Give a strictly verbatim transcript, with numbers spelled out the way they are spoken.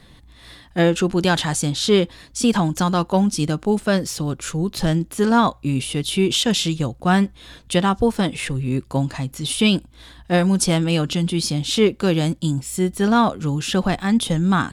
而初步调查显示，系统遭到攻击的部分所储存资料与学区设施有关，绝大部分属于公开资讯，而目前没有证据显示个人隐私资料如社会安全码